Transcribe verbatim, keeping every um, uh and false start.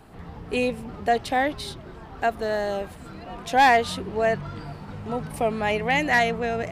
If the charge of the trash would move from my rent, I will